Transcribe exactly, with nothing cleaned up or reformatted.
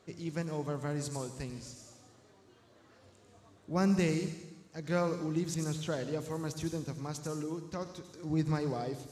even over very small things. One day, a girl who lives in Australia, a former student of Master Lu, talked with my wife